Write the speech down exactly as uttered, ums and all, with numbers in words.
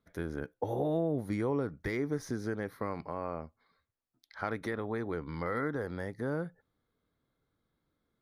Is it? Oh, Viola Davis is in it from uh How to Get Away with Murder, nigga.